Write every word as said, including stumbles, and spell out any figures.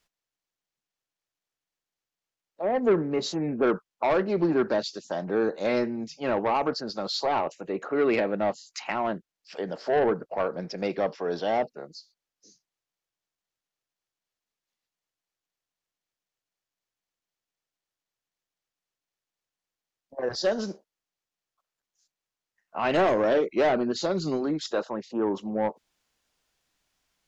And they're missing their arguably their best defender, and you know Robertson's no slouch, but they clearly have enough talent in the forward department to make up for his absence. Yeah, the Sens, I know, right? Yeah, I mean the Sens and the Leafs definitely feels more